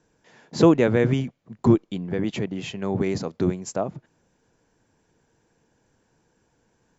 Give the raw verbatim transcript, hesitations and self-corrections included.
So they're very good in very traditional ways of doing stuff